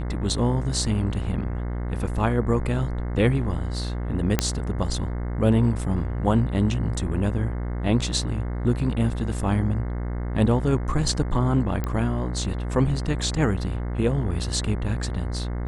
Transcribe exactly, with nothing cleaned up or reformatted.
it was all the same to him. If a fire broke out, there he was, in the midst of the bustle, running from one engine to another, anxiously looking after the firemen. And although pressed upon by crowds, yet from his dexterity he always escaped accidents.